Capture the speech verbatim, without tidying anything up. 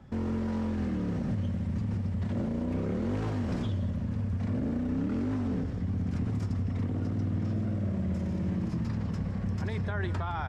I need thirty-five.